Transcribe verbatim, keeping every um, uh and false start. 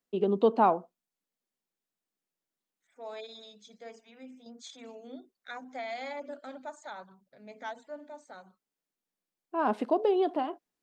Amiga, no total? Foi de dois mil e vinte e um até do ano passado, metade do ano passado. Ah, ficou bem até.